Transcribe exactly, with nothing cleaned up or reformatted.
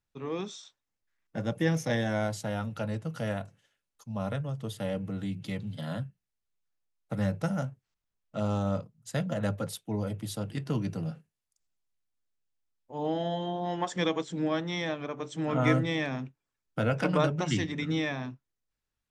Terus, Nah, tapi yang saya sayangkan itu kayak kemarin waktu saya beli gamenya, ternyata eh, saya nggak dapat sepuluh episode itu gitu loh. oh, Mas nggak dapat semuanya ya, nggak dapat semua Eh, gamenya ya. Padahal kan udah Terbatas beli ya gitu. jadinya ya.